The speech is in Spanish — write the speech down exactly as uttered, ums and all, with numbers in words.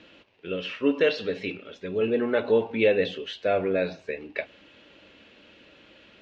Los routers vecinos devuelven una copia de sus tablas de encabezado.